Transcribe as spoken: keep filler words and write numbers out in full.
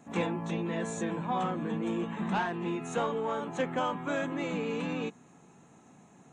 emptiness and harmony. I need someone to comfort me.